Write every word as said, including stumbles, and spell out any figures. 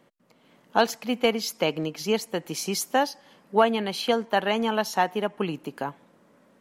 Els criteris tècnics i esteticistes guanyen així el terreny a la sàtira política.